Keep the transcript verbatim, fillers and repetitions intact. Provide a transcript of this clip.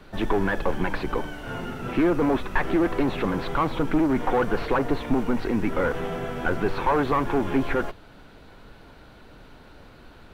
Net of Mexico. Here the most accurate instruments constantly record the slightest movements in the Earth, as this horizontal V-Hertz